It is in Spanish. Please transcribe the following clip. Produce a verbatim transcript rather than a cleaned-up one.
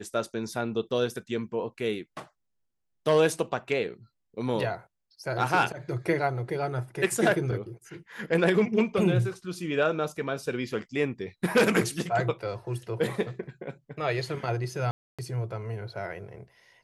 estás pensando todo este tiempo, ok, ¿todo esto para qué? Como, ya, o sea, ajá. Exacto, ¿qué gano? ¿Qué gano? ¿Qué estoy haciendo aquí? Sí. En algún punto no es exclusividad más que más servicio al cliente. ¿Me explico? Exacto, justo, justo. No, y eso en Madrid se da muchísimo también, o sea, en, en,